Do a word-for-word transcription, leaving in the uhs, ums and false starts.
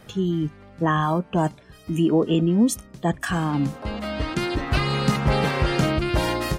ที่ ลาว ดอท วี โอ เอ นิวส์ ดอท คอม